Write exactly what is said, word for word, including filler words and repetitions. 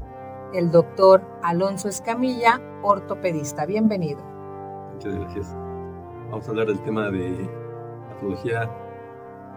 el doctor Alonso Escamilla, ortopedista. Bienvenido. Muchas gracias. Vamos a hablar del tema de patología